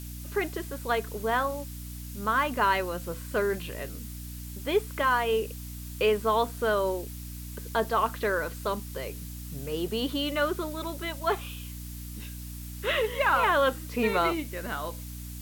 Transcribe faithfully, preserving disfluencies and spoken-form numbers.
Prentiss is like, well, my guy was a surgeon. This guy is also a doctor of something. Maybe he knows a little bit what he... yeah, yeah, let's team maybe up. Maybe he can help.